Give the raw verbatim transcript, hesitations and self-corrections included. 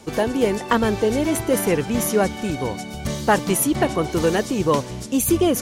también a mantener este servicio activo. Participa con tu donativo y sigue